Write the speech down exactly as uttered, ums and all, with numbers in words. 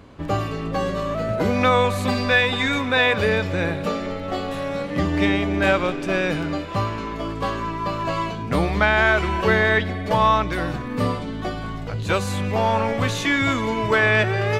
Who knows, someday you may live there, you can't never tell. No matter where you wander, I just wanna wish you well.